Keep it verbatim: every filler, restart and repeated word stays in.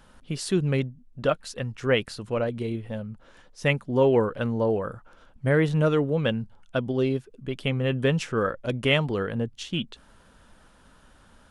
He soon made ducks and drakes of what I gave him, sank lower and lower, marries another woman, I believe, became an adventurer, a gambler, and a cheat.